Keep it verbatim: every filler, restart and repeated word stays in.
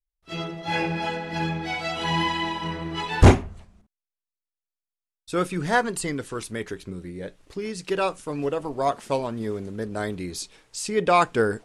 So if you haven't seen the first Matrix movie yet, please get up from whatever rock fell on you in the mid nineties, see a doctor,